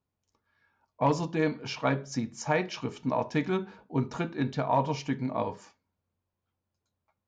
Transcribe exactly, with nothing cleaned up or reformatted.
Außerdem schreibt sie Zeitschriftenartikel und tritt in Theaterstücken auf.